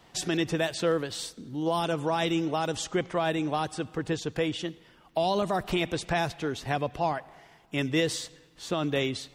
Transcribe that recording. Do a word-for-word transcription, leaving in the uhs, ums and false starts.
into that service. A lot of writing, a lot of script writing, lots of participation. All of our campus pastors have a part in this Sunday's